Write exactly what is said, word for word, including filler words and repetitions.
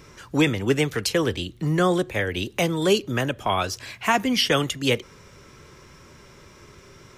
Women with infertility, nulliparity, and late menopause have been shown to be at